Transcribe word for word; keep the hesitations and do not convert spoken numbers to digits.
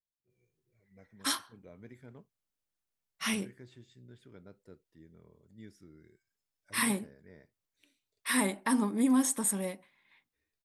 亡くなって、今度アメリカの、はい、アメリカ出身の人がなったっていうのをニュースありましたよね。はい、はい、あの見ましたそれ。